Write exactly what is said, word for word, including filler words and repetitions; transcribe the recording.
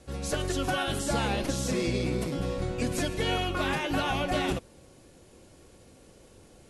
Such a fine sight to see. It's a girl by law now.